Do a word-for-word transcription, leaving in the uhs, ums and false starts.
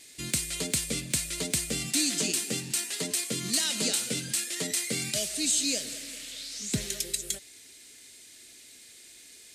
Official.